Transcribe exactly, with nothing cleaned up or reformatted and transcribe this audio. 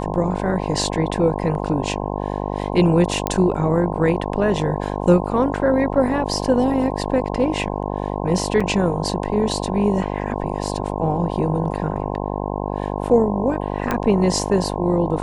brought our history to a conclusion, in which, to our great pleasure, though contrary perhaps to thy expectation, Mister Jones appears to be the happiest of all humankind. For what happiness this world of